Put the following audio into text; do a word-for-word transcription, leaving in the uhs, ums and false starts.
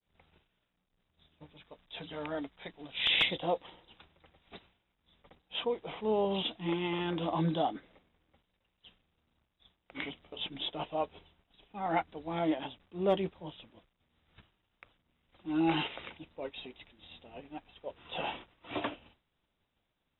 So I've just got to go around and pick all this shit up, sweep the floors, and I'm done. Just put some stuff up as far out the way as bloody possible. Uh, these bike seats can stay. That's got uh,